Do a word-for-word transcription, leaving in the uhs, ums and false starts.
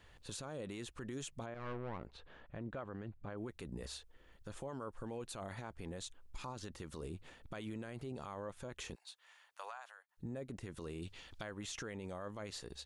Society is produced by our wants, and government by wickedness. The former promotes our happiness positively by uniting our affections, the latter negatively by restraining our vices.